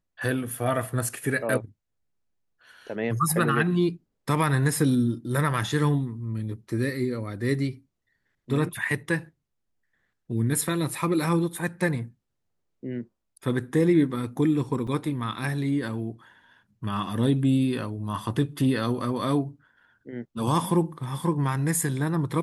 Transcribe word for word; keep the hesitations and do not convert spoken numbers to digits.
حلو، فاعرف ناس كتير اه. قوي. تمام، غصبا حلو جدا. عني طبعا، الناس اللي انا معاشرهم من ابتدائي او اعدادي مم. دولت في حته، والناس فعلا اصحاب القهوه دول في حته تانية. مم. فبالتالي بيبقى كل خروجاتي مع اهلي او مع قرايبي او مع خطيبتي او او او مم. لو هخرج هخرج مع الناس اللي انا متربي